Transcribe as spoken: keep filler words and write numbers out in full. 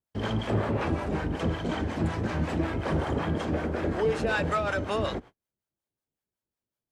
Wish I brought a book.